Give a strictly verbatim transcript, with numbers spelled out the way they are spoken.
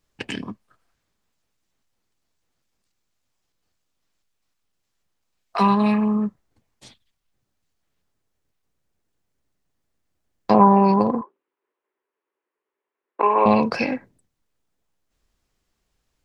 哦哦哦，OK。